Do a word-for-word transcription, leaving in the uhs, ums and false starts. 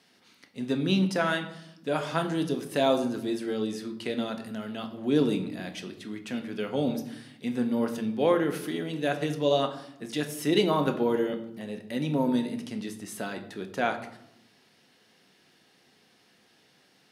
In the meantime, there are hundreds of thousands of Israelis who cannot and are not willing, actually, to return to their homes in the northern border, fearing that Hezbollah is just sitting on the border and at any moment it can just decide to attack.